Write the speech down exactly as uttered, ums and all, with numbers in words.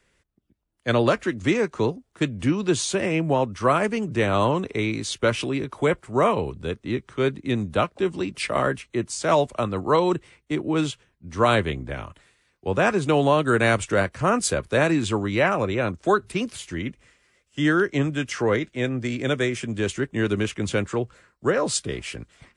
An electric vehicle could do the same while driving down a specially equipped road, that it could inductively charge itself on the road it was driving down. Well, that is no longer an abstract concept. That is a reality on fourteenth Street here in Detroit in the Innovation District near the Michigan Central Rail Station.